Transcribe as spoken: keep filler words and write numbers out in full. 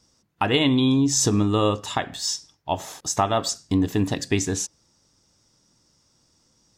Are there any similar types of startups in the fintech spaces?